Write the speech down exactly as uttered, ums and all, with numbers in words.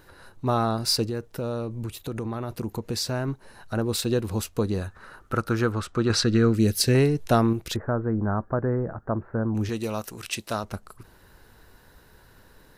má sedět buď to doma nad rukopisem, anebo sedět v hospodě. Protože v hospodě se dějou věci, tam přicházejí nápady a tam se může dělat určitá tak